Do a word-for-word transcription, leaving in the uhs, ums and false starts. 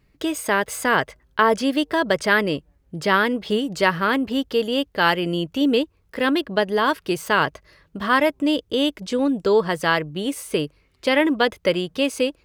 के साथ साथ आजीविका बचाने, जान भी जहान भी के लिए कार्यनीति में क्रमिक बदलाव के साथ भारत ने एक जून दो हजार बीस से चरणबद्ध तरीके से